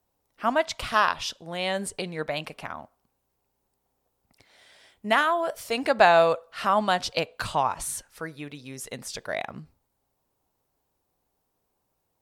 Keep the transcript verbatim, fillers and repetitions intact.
How much cash lands in your bank account? Now think about how much it costs for you to use Instagram.